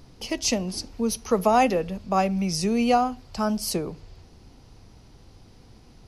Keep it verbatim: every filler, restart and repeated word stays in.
Kitchens was provided by Mizuya Tansu.